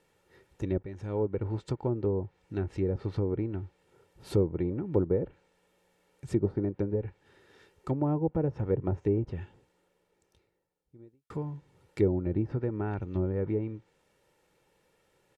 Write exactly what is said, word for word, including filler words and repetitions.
Tenía pensado volver justo cuando naciera su sobrino. ¿Sobrino? ¿Volver? Sigo sin entender. ¿Cómo hago para saber más de ella? Y me dijo que un erizo de mar no le había